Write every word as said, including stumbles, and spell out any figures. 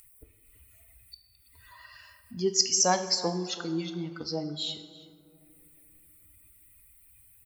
Детский садик Солнышко, Нижнее Казанище.